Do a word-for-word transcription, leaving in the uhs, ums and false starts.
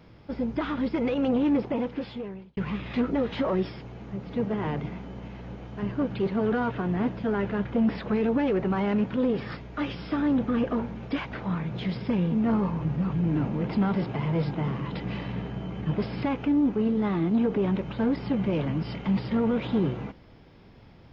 thousand dollars and naming him as beneficiary. You have to? No choice. That's too bad. I hoped he'd hold off on that till I got things squared away with the Miami police. I signed my own death warrant, you say? No, no, no. It's not as bad as that. Now, the second we land, you'll be under close surveillance, and so will he.